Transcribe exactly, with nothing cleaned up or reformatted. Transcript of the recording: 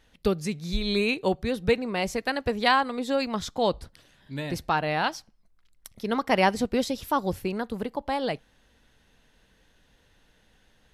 Το Τζιγκίλι, ο οποίος μπαίνει μέσα, ήταν παιδιά, νομίζω, η μασκότ ναι. της παρέας. Και είναι ο Μακαριάδης, ο οποίος έχει φαγωθεί να του βρει κοπέλα.